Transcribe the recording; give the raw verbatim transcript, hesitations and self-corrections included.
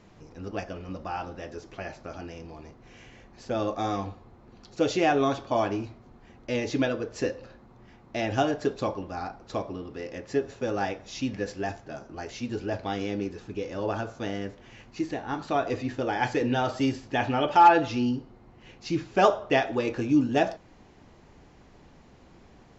It looked like on the bottle that just plastered her name on it. So, um, so she had a launch party, and she met up with Tip. And her and Tip talk about talk a little bit, and Tip feel like she just left her, like she just left Miami to forget all about her friends. She said, "I'm sorry if you feel like." I said, "No, see, that's not an apology." She felt that way because you left.